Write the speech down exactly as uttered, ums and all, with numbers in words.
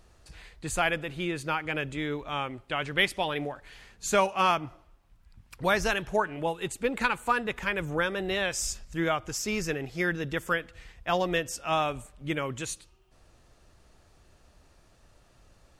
decided that he is not going to do um, Dodger baseball anymore. So um, why is that important? Well, it's been kind of fun to kind of reminisce throughout the season and hear the different elements of, you know, just